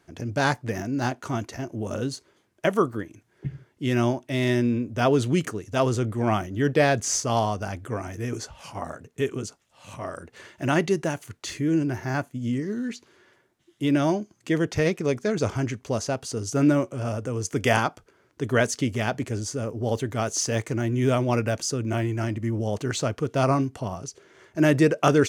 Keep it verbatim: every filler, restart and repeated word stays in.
And back then that content was evergreen, you know, and that was weekly. That was a grind. Your dad saw that grind. It was hard. It was hard. And I did that for two and a half years, you know, give or take. Like there's a hundred plus episodes. Then there, uh, there was the gap, the Gretzky gap, because uh, Walter got sick and I knew I wanted episode ninety-nine to be Walter. So I put that on pause and I did other